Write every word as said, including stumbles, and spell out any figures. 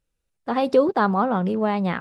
Tao thấy chú tao mỗi lần đi qua nhà